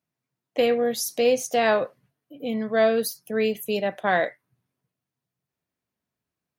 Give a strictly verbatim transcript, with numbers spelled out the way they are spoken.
They were spaced out in rows three feet apart.